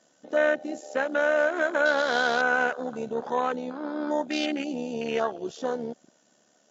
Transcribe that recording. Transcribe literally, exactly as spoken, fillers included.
تأتي السماء بدخان مبين يغشى